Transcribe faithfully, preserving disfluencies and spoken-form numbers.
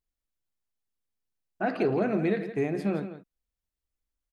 Ah, qué bueno, mira que te den eso.